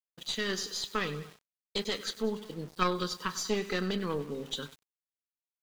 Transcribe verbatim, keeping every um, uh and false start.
of Church Spring, it exported and sold as Pasuga mineral water.